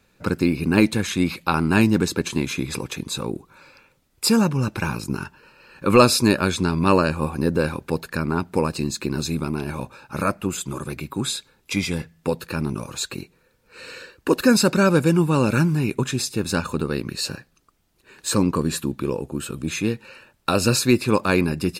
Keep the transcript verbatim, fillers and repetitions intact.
pre tých najťažších a najnebezpečnejších zločincov. Cela bola prázdna, vlastne až na malého hnedého potkana, po latinsky nazývaného Rattus norvegicus, čiže potkan nórsky. Potkan sa práve venoval rannej očiste v záchodovej mise. Slnko vystúpilo o kúsok vyššie a zasvietilo aj na deť